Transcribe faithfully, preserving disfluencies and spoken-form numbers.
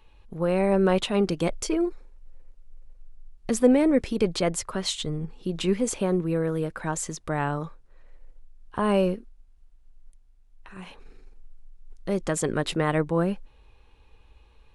Where am I trying to get to? As the man repeated Jed's question, he drew his hand wearily across his brow. I... I... It doesn't much matter, boy.